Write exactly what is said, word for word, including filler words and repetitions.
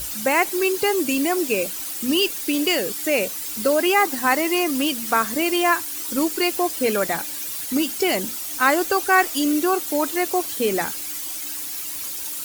Badminton दिनम गे Mead पिंड से दरिया धारे रे मीड बाहरे रेया रूप रे को खेलोडा मिटन आयतकार इंडोर कोर्ट रे को खेला।